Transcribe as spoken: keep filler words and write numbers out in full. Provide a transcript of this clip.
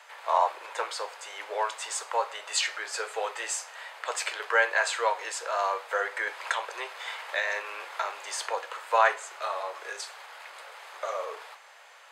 um, in terms of the warranty support. The distributor for this particular brand, ASRock, is a very good company, and um, the support it provides um, is uh,